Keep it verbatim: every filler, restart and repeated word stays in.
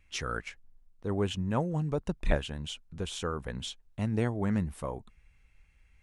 church, there was no one but the peasants, the servants, and their womenfolk.